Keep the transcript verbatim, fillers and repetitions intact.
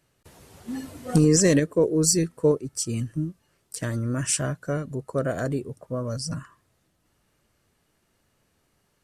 nizere ko uzi ko ikintu cya nyuma nshaka gukora ari ukubabaza